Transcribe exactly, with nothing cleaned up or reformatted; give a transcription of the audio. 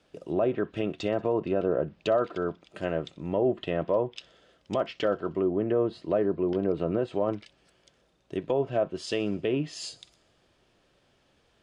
lighter pink tampo, the other a darker kind of mauve tampo. Much darker blue windows, lighter blue windows on this one. They both have the same base.